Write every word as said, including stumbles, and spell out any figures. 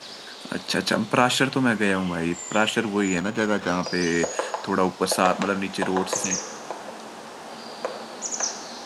अच्छा, अच्छा। पराशर तो मैं गया हूँ भाई। पराशर वही है ना जगह जहाँ पे थोड़ा ऊपर सा मतलब नीचे रोड से